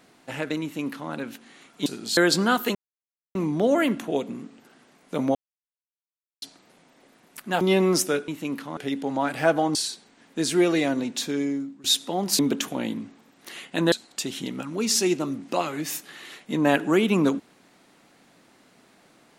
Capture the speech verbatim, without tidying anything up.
have anything kind of... There is nothing more important than what... Now, opinions that anything kind of people might have on... There's really only two responses in between. And they're to him. And we see them both in that reading that